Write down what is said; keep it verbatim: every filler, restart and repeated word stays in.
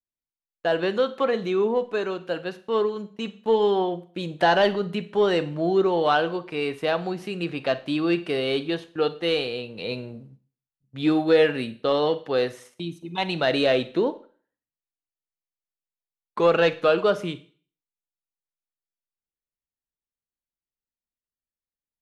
Tal vez no por el dibujo, pero tal vez por un tipo, pintar algún tipo de muro o algo que sea muy significativo y que de ello explote en, en viewer y todo, pues sí, sí me animaría. ¿Y tú? Correcto, algo así.